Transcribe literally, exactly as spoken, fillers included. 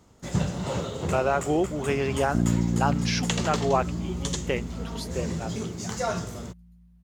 Badago gure herrian lan txukunagoak egiten dituzten langileak.